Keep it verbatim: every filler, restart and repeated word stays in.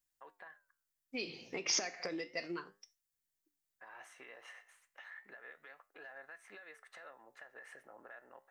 ¿Nauta? Sí, exacto, el Eternauta. Ah, sí, es, es- la, ve- veo- la verdad sí la había escuchado muchas veces nombrar, ¿no?